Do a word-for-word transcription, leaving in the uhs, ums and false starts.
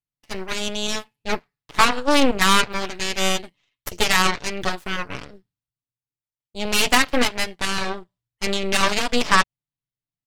can rein you, you're probably not motivated to get out and go for a run. You made that commitment though, and you know you'll be happy.